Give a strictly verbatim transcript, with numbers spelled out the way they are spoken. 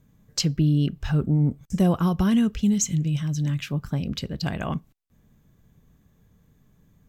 to be potent, though albino penis envy has an actual claim to the title.